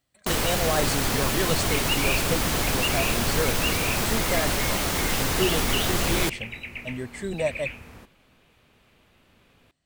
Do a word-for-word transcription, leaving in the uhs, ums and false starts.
analyzes your real estate deals taking into account reserves, true cash flow, including depreciation, and your true net equity.